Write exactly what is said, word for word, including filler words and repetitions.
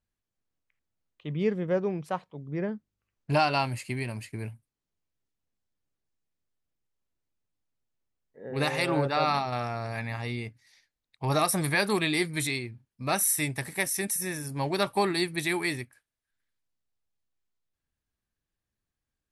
كبير فيفادو مساحته كبيرة. لا لا، مش كبيرة مش كبيرة. وده حلو آه ده. طب. يعني هي هو ده اصلا فيفادو للاف بي جي، بس انت كده كده السينثيسيز موجوده لكل اف بي جي وايزك.